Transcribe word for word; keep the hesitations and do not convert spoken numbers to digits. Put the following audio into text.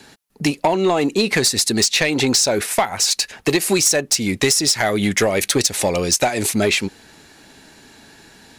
the online ecosystem is changing so fast that if we said to you, this is how you drive Twitter followers, that information